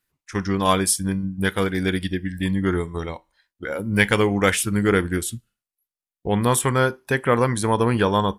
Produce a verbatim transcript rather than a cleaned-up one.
çocuğun ailesinin ne kadar ileri gidebildiğini görüyorsun böyle. Ve ne kadar uğraştığını görebiliyorsun. Ondan sonra tekrardan bizim adamın yalan